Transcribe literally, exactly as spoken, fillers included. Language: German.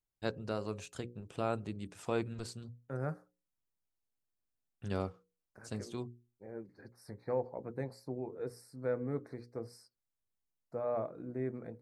hätten da so einen strikten Plan, den die befolgen müssen. Aha. Ja, was denkst Okay. du? Ja, das denke ich auch. Aber denkst du, es wäre möglich, dass da Leben